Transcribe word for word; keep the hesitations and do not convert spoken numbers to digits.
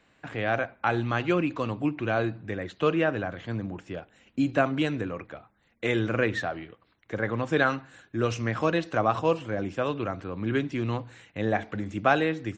homenajear al mayor icono cultural de la historia de la región de Murcia y también de Lorca, el Rey Sabio, que reconocerán los mejores trabajos realizados durante dos mil veintiuno en las principales